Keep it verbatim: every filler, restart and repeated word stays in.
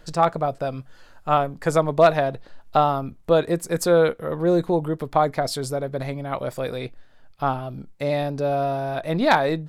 to talk about them because um, I'm a butthead. Um, but it's it's a, a really cool group of podcasters that I've been hanging out with lately. Um, and uh, and yeah, it,